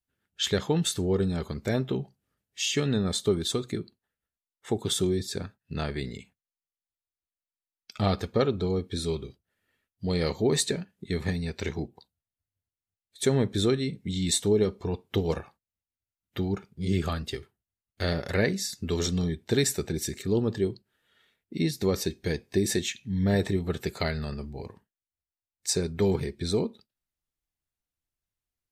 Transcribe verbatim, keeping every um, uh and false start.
шляхом створення контенту, що не на сто відсотків фокусується на війні. А тепер до епізоду. Моя гостя Євгенія Тригуб. В цьому епізоді її історія про Тор, тур гігантів. Рейс довжиною триста тридцять кілометрів із двадцять п'ять тисяч метрів вертикального набору. Це довгий епізод,